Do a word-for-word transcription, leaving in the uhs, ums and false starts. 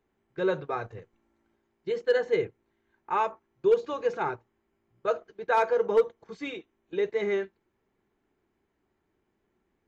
गलत बात है। जिस तरह से आप दोस्तों के साथ वक्त बिताकर बहुत खुशी लेते हैं,